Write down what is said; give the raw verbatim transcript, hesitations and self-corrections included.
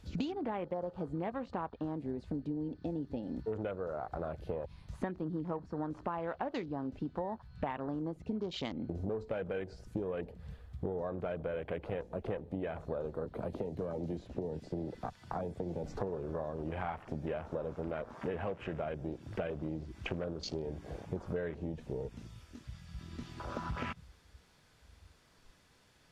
Being a diabetic has never stopped Andrews from doing anything. There's never a, and I can't. Something he hopes will inspire other young people battling this condition. Most diabetics feel like, well, I'm diabetic, I can't, I can't be athletic, or I can't go out and do sports, and I, I think that's totally wrong. You have to be athletic, and that it helps your diabetes, diabetes tremendously, and it's very huge for it.